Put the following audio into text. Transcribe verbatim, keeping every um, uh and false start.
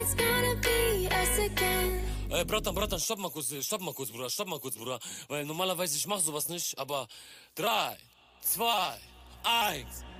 It's gonna be us again. Ey, Bratan, Bratan, stopp mal kurz, stopp mal kurz, Bruder, stopp mal kurz, Bruder. Weil normalerweise ich mach sowas nicht, aber drei, zwei, eins.